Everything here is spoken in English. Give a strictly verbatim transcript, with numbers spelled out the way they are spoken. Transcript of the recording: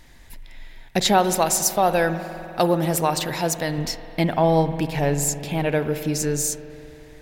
A child has lost his father, a woman has lost her husband, and all because Canada refuses